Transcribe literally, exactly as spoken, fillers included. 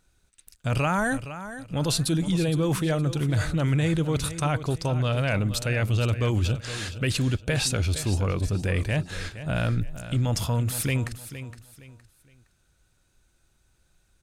Raar, raar, want als natuurlijk iedereen boven jou natuurlijk naar, naar beneden wordt getakeld, dan, uh, nou ja, dan sta jij vanzelf boven ze. Beetje hoe de pesters het vroeger ook altijd deden. Hè? Um, iemand gewoon flink...